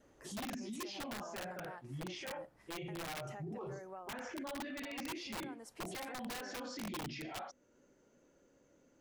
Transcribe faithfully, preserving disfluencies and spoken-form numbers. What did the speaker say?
que existe uma certa rixa entre as duas, mas que não deveria existir. O que acontece é o seguinte, a